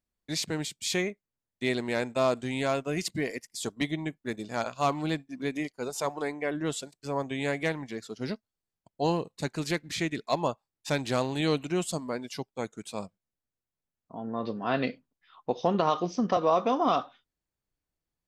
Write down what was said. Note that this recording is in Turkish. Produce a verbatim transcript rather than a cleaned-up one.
gelişmemiş bir şey diyelim, yani daha dünyada hiçbir etkisi yok. Bir günlük bile değil, ha- hamile bile değil kadın. Sen bunu engelliyorsan hiçbir zaman dünyaya gelmeyecekse o çocuk. O takılacak bir şey değil ama sen canlıyı öldürüyorsan bence çok daha kötü abi. Anladım. Hani o konuda haklısın tabii abi ama